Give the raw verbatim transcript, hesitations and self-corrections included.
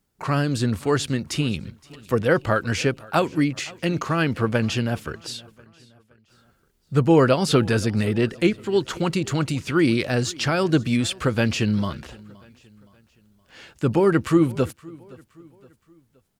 Crimes Enforcement Team for their partnership, outreach, and crime prevention efforts. The board also designated April twenty twenty-three as Child Abuse Prevention Month. The board approved the